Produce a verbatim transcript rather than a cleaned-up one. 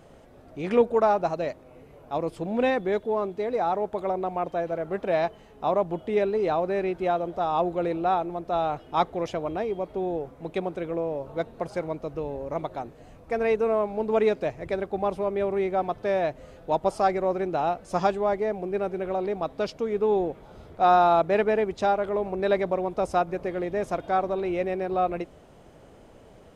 ಈಗಲೂ ಕೂಡ ಅದು ಅದೇ, ಅವರು ಸುಮ್ಮನೆ ಬೇಕು ಅಂತೇಳಿ ಆರೋಪಗಳನ್ನು ಮಾಡ್ತಾ ಇದ್ದಾರೆ ಬಿಟ್ಟರೆ ಅವರ ಬುಟ್ಟಿಯಲ್ಲಿ ಯಾವುದೇ ರೀತಿಯಾದಂಥ ಆವುಗಳಿಲ್ಲ ಅನ್ನುವಂಥ ಆಕ್ರೋಶವನ್ನು ಇವತ್ತು ಮುಖ್ಯಮಂತ್ರಿಗಳು ವ್ಯಕ್ತಪಡಿಸಿರುವಂಥದ್ದು ರಮಕಾಂತ್. ಯಾಕೆಂದರೆ ಇದು ಮುಂದುವರಿಯುತ್ತೆ. ಯಾಕೆಂದರೆ ಕುಮಾರಸ್ವಾಮಿ ಅವರು ಈಗ ಮತ್ತೆ ವಾಪಸ್ಸಾಗಿರೋದ್ರಿಂದ ಸಹಜವಾಗಿ ಮುಂದಿನ ದಿನಗಳಲ್ಲಿ ಮತ್ತಷ್ಟು ಇದು ಬೇರೆ ಬೇರೆ ವಿಚಾರಗಳು ಮುನ್ನೆಲೆಗೆ ಬರುವಂಥ ಸಾಧ್ಯತೆಗಳಿದೆ. ಸರ್ಕಾರದಲ್ಲಿ ಏನೇನೆಲ್ಲ ನಡಿ